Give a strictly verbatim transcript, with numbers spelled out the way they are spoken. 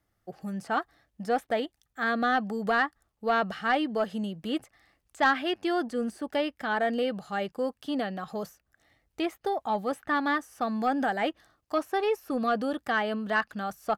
हुन्छ, जस्तै आमा बुबा वा भाइ बहिनीबिच, चाहे त्यो जुनसुकै कारणले भएको किन नहोस्, त्यस्तो अवस्थामा सम्बन्धलाई कसरी सुमधुर कायम राख्न सकिन्छ?